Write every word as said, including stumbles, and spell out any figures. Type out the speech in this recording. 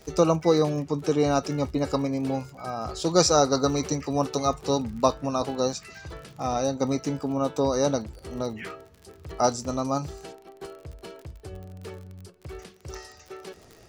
ito lang po yung punteriya natin, yung pinaka-minimum. Uh, so guys, uh, gagamitin ko muna itong app to. Back muna ako guys. Uh, ayan, gamitin ko muna to. Ayan, nag, nag ads na naman.